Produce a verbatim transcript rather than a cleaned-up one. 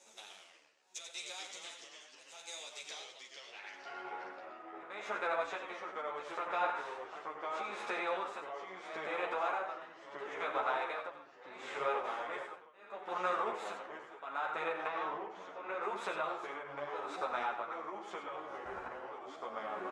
मैं शुरू करा वचन के शुरू करा वचन प्रकार चीज तेरी ओर से तेरे द्वारा तुझमें बनाया गया तब ईश्वर को पूर्ण रूप से बना तेरे नए रूप पूर्ण रूप से लाओ उसको नया बना रूप से लाओ उसको नया